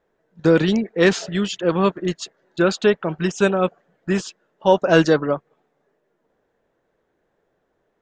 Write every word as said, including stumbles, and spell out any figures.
The ring S used above is just a completion of this Hopf algebra.